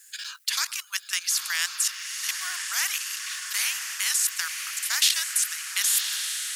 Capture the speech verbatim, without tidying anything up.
Talking with these friends, they weren't ready. They missed their professions, they missed